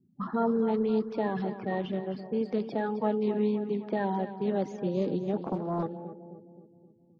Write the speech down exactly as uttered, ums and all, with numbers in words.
uhamwe n'icyaha cya Jenoside cyangwa n'ibindi byaha byibasiye inyokomuntu